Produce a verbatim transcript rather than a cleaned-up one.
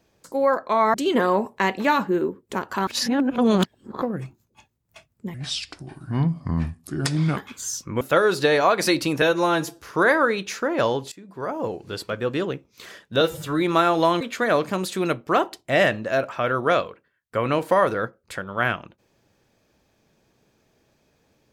Score our Dino at yahoo dot com. Story. Nice story. Mm-hmm. Very nice. Thursday, August eighteenth headlines, Prairie Trail to Grow. This by Bill Bealey. The three-mile-long trail comes to an abrupt end at Hutter Road. Go no farther, turn around.